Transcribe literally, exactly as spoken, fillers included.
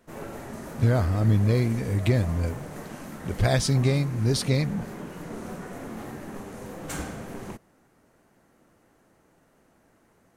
Yeah, I mean, they, again, the, the passing game, this game,